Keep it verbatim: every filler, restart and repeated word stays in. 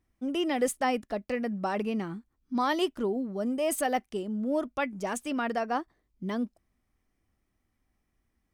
ಅಂಗ್ಡಿ ನಡೆಸ್ತಾ ಇದ್ ಕಟ್ಟಡದ್ ಬಾಡ್ಗೆನ ಮಾಲೀಕ್ರು ಒಂದೇ ಸಲಕ್ಕೆ ಮೂರು ಪಟ್ಟ್ ಜಾಸ್ತಿ ಮಾಡ್ದಾಗ ನಂಗ್ ಕೋಪ ಬಂತು.